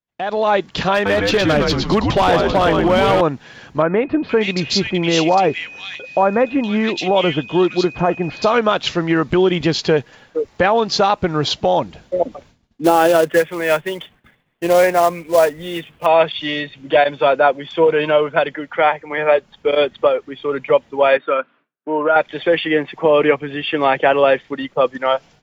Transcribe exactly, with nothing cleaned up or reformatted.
Adelaide came at you and they had some good players playing well and momentum seemed to be shifting their way. I imagine you lot as a group would have taken so much from your ability just to balance up and respond. No, no, definitely. I think, you know, in um like years, past years, games like that, we sort of, you know, we've had a good crack and we've had spurts, but we sort of dropped away. So we were wrapped, especially against a quality opposition like Adelaide Footy Club, you know.